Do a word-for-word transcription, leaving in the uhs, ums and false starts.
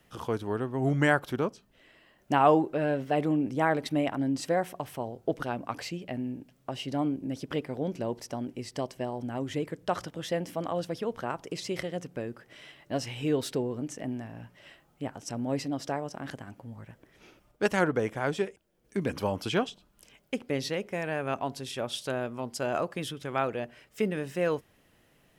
gegooid worden. Hoe merkt u dat? Nou, uh, wij doen jaarlijks mee aan een zwerfafvalopruimactie. En als je dan met je prikker rondloopt, dan is dat wel, nou zeker tachtig procent van alles wat je opraapt, is sigarettenpeuk. En dat is heel storend. En uh, ja, het zou mooi zijn als daar wat aan gedaan kon worden. Wethouder Beekhuizen, u bent wel enthousiast? Ik ben zeker uh, wel enthousiast, uh, want uh, ook in Zoeterwoude vinden we veel